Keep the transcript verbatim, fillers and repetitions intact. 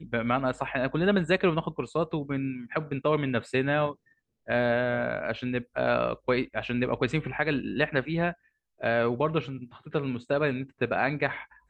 بمعنى صح، يعني كلنا بنذاكر وبناخد كورسات وبنحب نطور من نفسنا، آه، عشان نبقى كويس، عشان نبقى كويسين في الحاجه اللي احنا فيها، آه، وبرضه عشان تخطيط للمستقبل ان انت تبقى انجح